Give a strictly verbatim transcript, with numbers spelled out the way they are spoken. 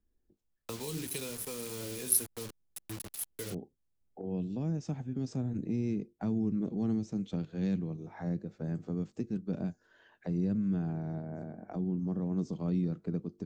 طب قول لي كده، فايه الذكريات اللي انت بتفتكرها؟ و- والله يا صاحبي، مثلا ايه، اول ما وانا مثلا شغال ولا حاجه، فاهم، فبفتكر بقى ايام ما اول مره وانا صغير كده كنت